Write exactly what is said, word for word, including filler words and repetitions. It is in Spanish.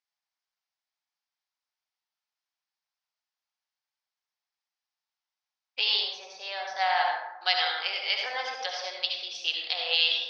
Sí, sí, sí, o sea, bueno, e- es una situación difícil. Eh,